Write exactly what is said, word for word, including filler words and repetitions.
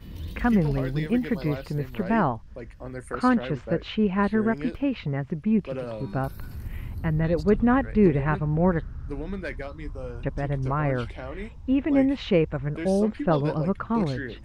Cunningly we introduced to Mister Right, Bell, like conscious that she had her reputation it. as a beauty but, um, to keep up, and that it would not right. do to have a mortar the woman that got me the and admire, County, even like, in the shape of an old fellow that, like, of a college.